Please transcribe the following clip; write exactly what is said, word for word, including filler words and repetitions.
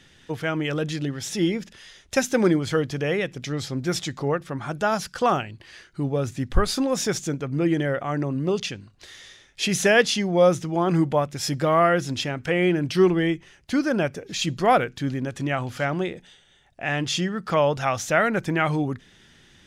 family allegedly received. Testimony was heard today at the Jerusalem District Court from Hadass Klein, who was the personal assistant of millionaire Arnon Milchan. She said she was the one who bought the cigars and champagne and jewelry to the Net. She brought it to the Netanyahu family, and she recalled how Sarah Netanyahu would